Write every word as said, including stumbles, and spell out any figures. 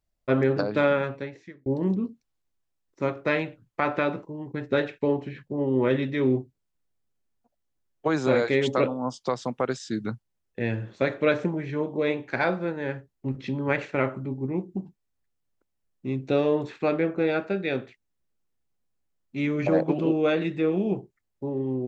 O Flamengo Tá, tá, tá em segundo, só que tá empatado com quantidade de pontos com o L D U. pois Só é, a que aí gente o, está pró- numa situação parecida. é, só que o próximo jogo é em casa, né? Um time mais fraco do grupo. Então, se o Flamengo ganhar, tá dentro. E o É, jogo o, o- do L D U com